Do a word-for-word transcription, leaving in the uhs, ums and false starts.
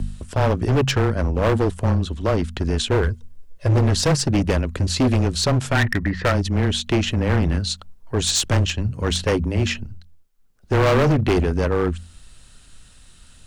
the fall of immature and larval forms of life to this earth, and the necessity then of conceiving of some factor besides mere stationariness, or suspension, or stagnation. There are other data that are